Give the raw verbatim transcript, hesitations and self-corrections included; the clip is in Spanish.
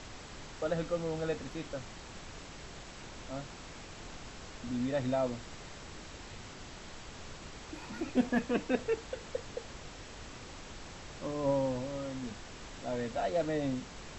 ¿Cuál es el colmo de un electricista? ¿Ah? Vivir aislado. Oh, la verdad ya me...